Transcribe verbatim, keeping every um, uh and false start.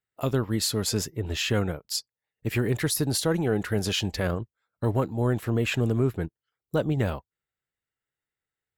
other resources in the show notes. If you're interested in starting your own transition town or want more information on the movement, let me know.